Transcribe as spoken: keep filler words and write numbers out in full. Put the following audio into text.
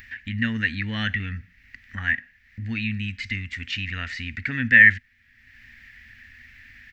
you know that you are doing like what you need to do to achieve your life. So you're becoming better.